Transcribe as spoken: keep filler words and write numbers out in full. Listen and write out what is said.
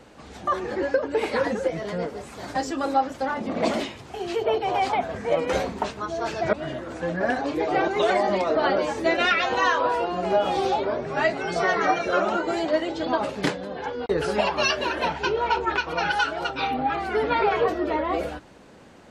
اشوف والله بصراحه جيبي ما شاء الله. سناء علاوي ما يقولوا شهاده يقولوا هذيك النقطه.